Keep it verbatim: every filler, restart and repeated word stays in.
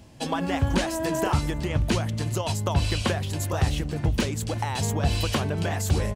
On my neck rest and stop your damn questions. All star confessions, splash your pimple face with ass sweat for trying to mess with.